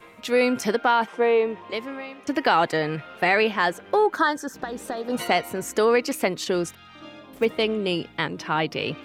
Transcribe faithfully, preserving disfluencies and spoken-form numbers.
Room to the bathroom, living room to the garden. Very has all kinds of space-saving sets and storage essentials. Everything neat and tidy.